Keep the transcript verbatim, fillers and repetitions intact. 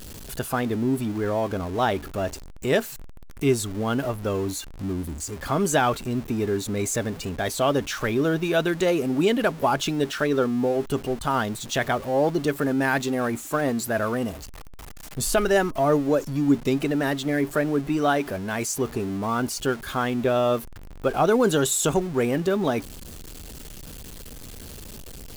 to find a movie we're all gonna like, but If is one of those movies. It comes out in theaters May seventeenth. I saw the trailer the other day, and we ended up watching the trailer multiple times to check out all the different imaginary friends that are in it. Some of them are what you would think an imaginary friend would be like, a nice-looking monster, kind of. But other ones are so random, like